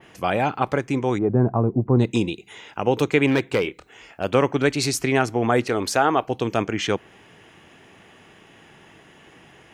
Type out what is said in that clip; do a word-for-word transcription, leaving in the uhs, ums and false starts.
dvaja a predtým bol jeden, ale úplne iný. A bol to Kevin McCabe. Do roku dvetisíctrinásť bol majiteľom sám a potom tam prišiel